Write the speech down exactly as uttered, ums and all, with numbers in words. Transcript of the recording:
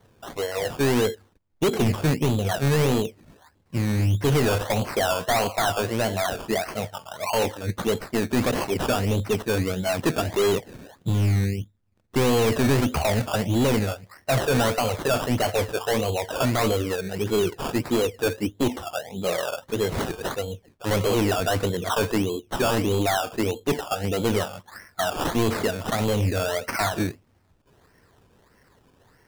也是有挺幸运的啦，因为嗯，就是我从小到大都是在马来西亚生活嘛，然后可能接触就在学校里面接触的人呢，就感觉嗯，对，这就是同同一类人。但是呢，当我去到新加坡之后呢，我看到的人呢，就是世界各地不同的这个学生，他们都会聊到这里，然后就有交流啦，就有不同的这种呃思想方面的差异。